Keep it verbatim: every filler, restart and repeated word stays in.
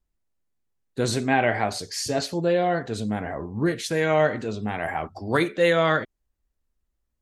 Doesn't matter how successful they are. It doesn't matter how rich they are. It doesn't matter how great they are.